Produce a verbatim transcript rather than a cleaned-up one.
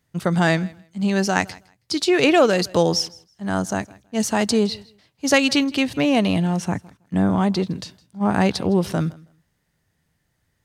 from home and he was like, did you eat all those balls? And I was like, yes, I did. He's like, you didn't give me any. And I was like, no, I didn't. I ate all of them.